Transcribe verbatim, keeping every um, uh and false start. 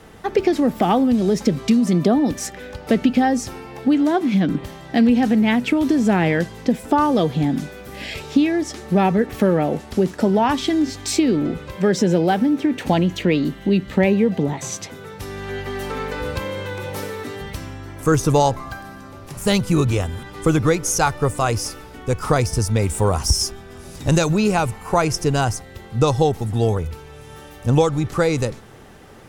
Not because we're following a list of do's and don'ts, but because we love him and we have a natural desire to follow him. Here's Robert Furrow with Colossians two, verses eleven through twenty-three. We pray you're blessed. First of all, thank you again for the great sacrifice that Christ has made for us, and that we have Christ in us, the hope of glory. And Lord, we pray that